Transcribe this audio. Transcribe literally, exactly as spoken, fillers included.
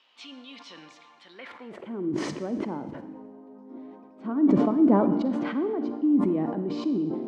eighteen newtons to lift these cams straight up. Time to find out just how much easier a machine